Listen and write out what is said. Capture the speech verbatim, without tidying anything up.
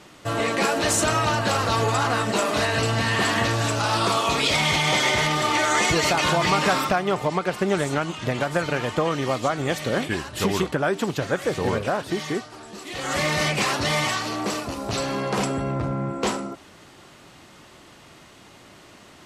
You got me so I don't know what I'm doing. Oh yeah. Pues a Juanma Castaño, Juanma Castaño le, engan, le encanta el reggaetón y Bad Bunny esto, ¿eh? Sí, seguro. Sí, sí, te lo ha dicho muchas veces, seguro. De verdad, sí, sí.